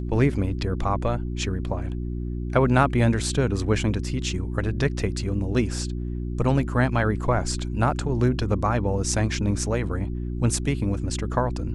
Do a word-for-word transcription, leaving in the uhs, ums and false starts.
"Believe me, dear Papa," she replied, "I would not be understood as wishing to teach you or to dictate to you in the least, but only grant my request not to allude to the Bible as sanctioning slavery when speaking with Mister Carlton."